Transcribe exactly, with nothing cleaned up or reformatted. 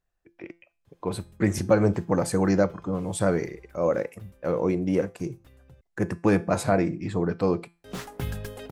cosa, principalmente por la seguridad, porque uno no sabe ahora, hoy en día, qué, qué te puede pasar y, y sobre todo que